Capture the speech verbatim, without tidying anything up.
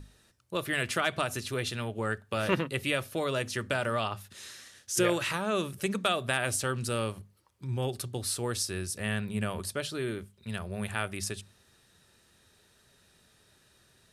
Well, if you're in a tripod situation, it will work, but if you have four legs, you're better off. So yeah. how think about that in terms of multiple sources, and you know, especially you know when we have these situations.